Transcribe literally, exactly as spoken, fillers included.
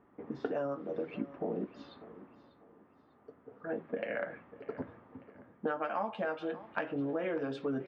Take this down another few points. Right there. Now if I all caps it, I can layer this with a